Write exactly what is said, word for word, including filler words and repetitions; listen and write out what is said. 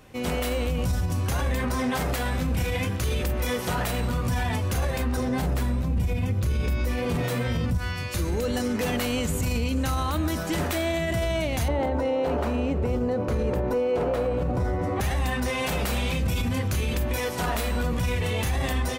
जो लंघने सी नाम च तेरे एवें ही दिन बीते, एवें ही दिन बीते साहिब मेरे।